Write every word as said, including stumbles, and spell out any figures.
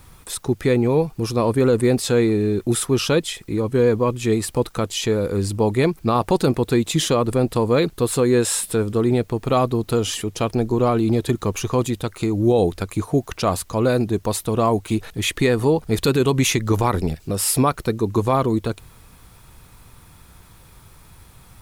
w skupieniu można o wiele więcej usłyszeć i o wiele bardziej spotkać się z Bogiem. No a potem po tej ciszy adwentowej, to co jest w Dolinie Popradu, też wśród Czarnych Górali i nie tylko, przychodzi taki wow, taki huk czas, kolendy, pastorałki, śpiewu i wtedy robi się gwarnie. Na smak tego gwaru i tak